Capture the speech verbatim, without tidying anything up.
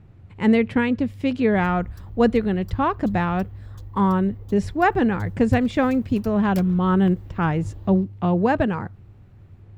And they're trying to figure out what they're going to talk about on this webinar, because I'm showing people how to monetize a, a webinar.